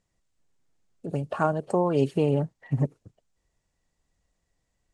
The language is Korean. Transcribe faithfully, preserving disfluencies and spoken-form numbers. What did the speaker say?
네, 다음에 또 얘기해요.